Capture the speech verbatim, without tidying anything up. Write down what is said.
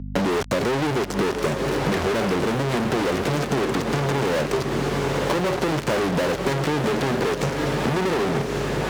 de desarrollo de experta, mejorando el rendimiento y alcance de tu centro de datos. ¿Cómo optimizar el data center de tu empresa? Número uno.